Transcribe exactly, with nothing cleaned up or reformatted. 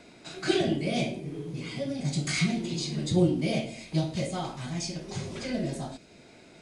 그런데 우리 할머니가 좀 가면 계시면 좋은데 옆에서 아가씨를 쿡 찔르면서